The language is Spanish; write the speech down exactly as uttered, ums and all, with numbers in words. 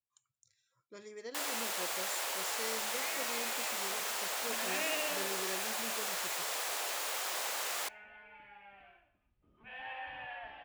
Los liberales demócratas poseen dos corrientes ideológicas propias del liberalismo político.